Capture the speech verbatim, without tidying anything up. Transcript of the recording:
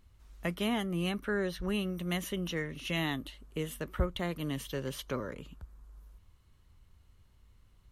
Again, the Emperor's winged messenger, Jant, is the protagonist of the story.